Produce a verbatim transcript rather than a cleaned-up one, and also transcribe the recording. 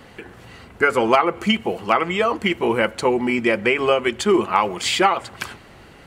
There's a lot of people, a lot of young people who have told me that they love it too. I was shocked